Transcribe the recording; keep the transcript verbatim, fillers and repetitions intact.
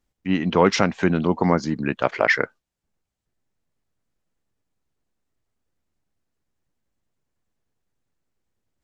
wie in Deutschland für eine null Komma sieben Liter Flasche.